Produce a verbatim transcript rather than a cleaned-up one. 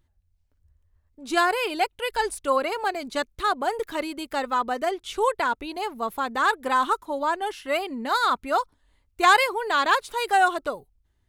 જ્યારે ઇલેક્ટ્રિકલ સ્ટોરે મને જથ્થાબંધ ખરીદી કરવા બદલ છૂટ આપીને વફાદાર ગ્રાહક હોવાનો શ્રેય ન આપ્યો ત્યારે હું નારાજ થઈ ગયો હતો.